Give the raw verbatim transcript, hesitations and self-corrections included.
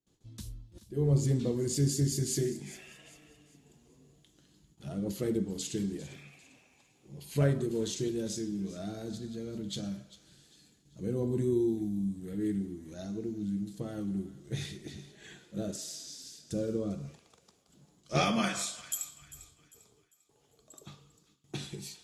They almost Zimbabwe say say say say. I got Friday about Australia. Friday about Australia say ah chini chakaro cha. Abero waburi abero agoro kuzifaya bro. That's tired one. Ah mas.